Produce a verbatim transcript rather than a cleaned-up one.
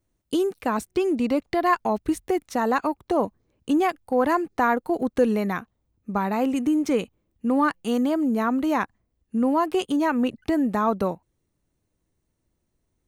ᱤᱧ ᱠᱟᱥᱴᱤᱝ ᱰᱤᱨᱮᱠᱴᱚᱨᱟᱜ ᱚᱯᱷᱤᱥᱛᱮ ᱪᱟᱞᱟᱜ ᱚᱠᱛᱚ ᱤᱧᱟᱹᱜ ᱠᱚᱲᱟᱢ ᱛᱟᱨᱠᱳ ᱩᱛᱟᱹᱨ ᱞᱮᱱᱟ, ᱵᱟᱰᱟᱭ ᱞᱤᱫᱟᱹᱧ ᱡᱮ ᱱᱚᱶᱟ ᱮᱱᱮᱢ ᱧᱟᱢ ᱨᱮᱭᱟᱜ ᱱᱚᱶᱟ ᱜᱮ ᱤᱧᱟᱹᱜ ᱢᱤᱫᱴᱟᱝ ᱫᱟᱣ ᱫᱚ ᱾